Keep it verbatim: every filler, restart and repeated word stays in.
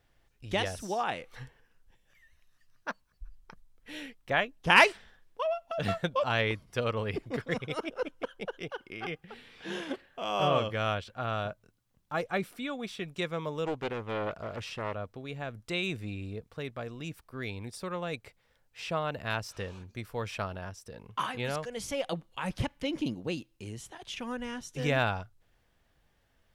Guess yes. what? Okay. Okay. I totally agree. oh. oh gosh. Uh, I, I feel we should give him a little bit of a, a shout out, but we have Davey, played by Leif Green, who's sort of like Sean Astin before Sean Astin. I you was know? gonna say, I, I kept thinking, wait, is that Sean Astin? Yeah.